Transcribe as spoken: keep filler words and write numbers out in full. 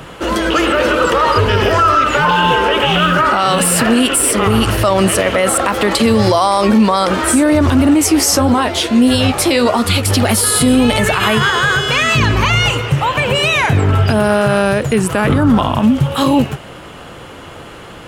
Oh, sweet, sweet phone service after two long months. Miriam, I'm gonna miss you so much. Me too. I'll text you as soon as I... Uh, Miriam, hey! Over here! Uh, is that your mom? Oh,